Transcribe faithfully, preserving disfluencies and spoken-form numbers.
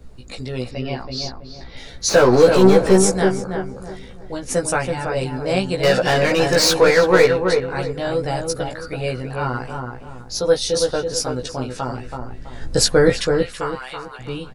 you can do anything else. So looking at this number, when since I have a negative underneath the square root, I know that's going to create an I. So let's just focus on the twenty-five. The square root of twenty-five would be